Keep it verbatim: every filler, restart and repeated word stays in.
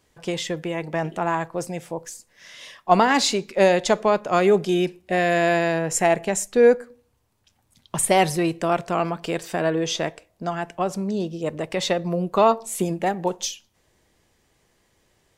Későbbiekben találkozni fogsz. A másik ö, csapat a jogi ö, szerkesztők, a szerzői tartalmakért felelősek. Na hát az még érdekesebb munka, szinte, bocs,